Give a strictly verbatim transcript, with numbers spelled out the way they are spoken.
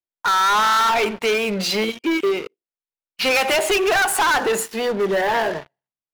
Ah, entendi. Chega até a ser engraçado esse filme, né?